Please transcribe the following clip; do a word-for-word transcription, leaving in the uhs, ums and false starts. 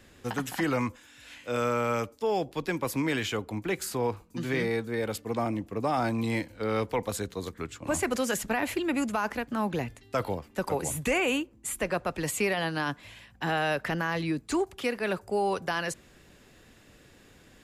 za ta film. Uh, to, potem pa smo imeli še v kompleksu dve, dve razprodani prodajanji, uh, pol pa se je to zaključilo. Pa se je pa to, se pravi, film je bil dvakrat na ogled. Tako, tako. tako. Zdaj ste ga pa plasirali na uh, kanal YouTube, kjer ga lahko danes